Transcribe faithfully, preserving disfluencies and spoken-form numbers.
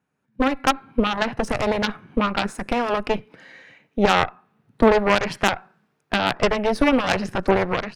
Moikka, mä oon Lehtosen Elina, mä oon kanssa geologi ja tulivuorista, etenkin suomalaisista tulivuorista